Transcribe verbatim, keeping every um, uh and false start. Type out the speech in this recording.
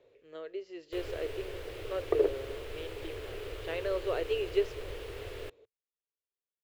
No, this is just I think not the main team lah. China also I think it's just